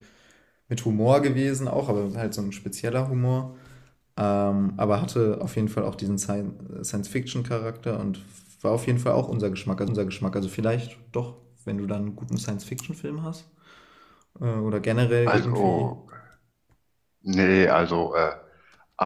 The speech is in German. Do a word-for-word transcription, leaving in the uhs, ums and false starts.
mit Humor gewesen auch, aber halt so ein spezieller Humor. Ähm, aber hatte auf jeden Fall auch diesen Sci- Science-Fiction-Charakter und war auf jeden Fall auch unser Geschmack, also unser Geschmack. Also vielleicht doch, wenn du dann einen guten Science-Fiction-Film hast äh, oder generell irgendwie. Also, nee, also äh,